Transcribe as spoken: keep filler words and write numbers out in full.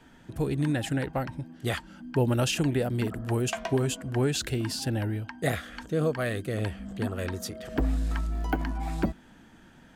på inde i Nationalbanken, ja. Hvor man også jonglerer med et worst, worst, worst case scenario. Ja, det håber jeg ikke bliver en realitet.